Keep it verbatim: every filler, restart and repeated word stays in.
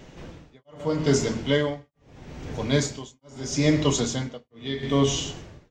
llevar fuentes de empleo con estos más de ciento sesenta proyectos